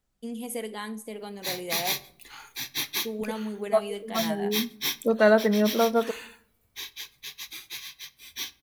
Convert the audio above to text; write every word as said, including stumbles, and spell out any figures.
finge ser gángster cuando en realidad tuvo una muy buena vida en Canadá. Total, ha tenido plata.